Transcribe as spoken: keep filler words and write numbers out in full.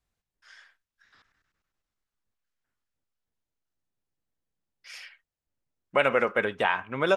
Bueno, pero, pero ya, no me lo